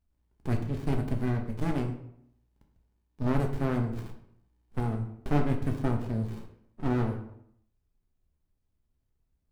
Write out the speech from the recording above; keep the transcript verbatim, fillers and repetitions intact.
like you said at the very beginning, a lot of times uh, pregnancy coaches are